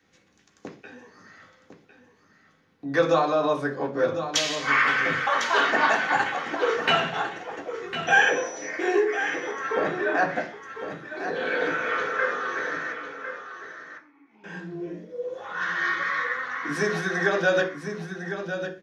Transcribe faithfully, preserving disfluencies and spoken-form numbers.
قرد على راسك اوبر قرد على راسك اوبر زيد زيد قرد هذاك زيد زيد قرد هذاك